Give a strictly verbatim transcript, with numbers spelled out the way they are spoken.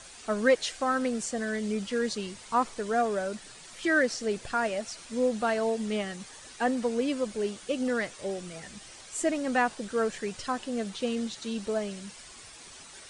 a rich farming center in New Jersey, off the railroad, furiously pious, ruled by old men, unbelievably ignorant old men, sitting about the grocery talking of James G. Blaine.